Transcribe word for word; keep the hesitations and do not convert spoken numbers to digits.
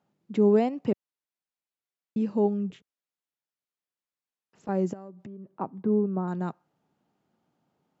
Joanne Peh, Lee Hong Jie, Faisal Bin Abdul Manap